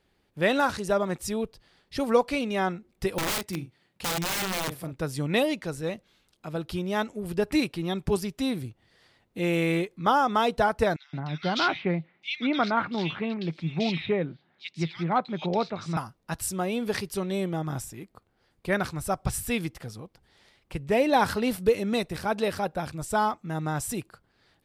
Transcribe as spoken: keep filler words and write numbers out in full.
ואין לה אחיזה במציאות, שוב, לא כעניין תיאורטי, כעניין פנטזיונרי כזה, אבל כעניין עובדתי, כעניין פוזיטיבי. אה, מה, מה הייתה הטענה? הטענה שאם אנחנו הולכים לכיוון של יצירת מקורות הכנסה, עצמאיים וחיצוניים מהמעסיק, כן, הכנסה פסיבית כזאת, כדי להחליף באמת אחד לאחד את ההכנסה מהמעסיק,